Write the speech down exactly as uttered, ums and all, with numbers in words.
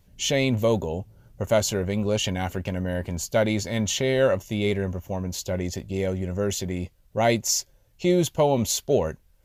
Shane Vogel, professor of English and African American Studies and chair of Theater and Performance Studies at Yale University, writes, Hugh's poem Sport